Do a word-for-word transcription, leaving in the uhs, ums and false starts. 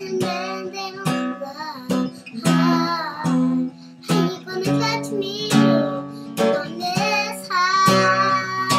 And then they hold the heart. How you gonna touch me?